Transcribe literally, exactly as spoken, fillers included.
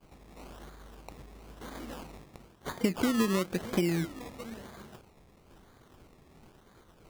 Какие билеты в кино?